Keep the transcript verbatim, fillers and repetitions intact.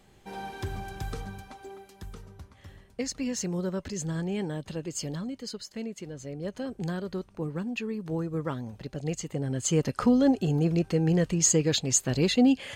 Ес Би Ес им одава признание на традиционалните собственици на земјата, народот Wurundjeri Woi Wurrung, припадниците на нацијата Кулен и нивните минати и сегашни старешини,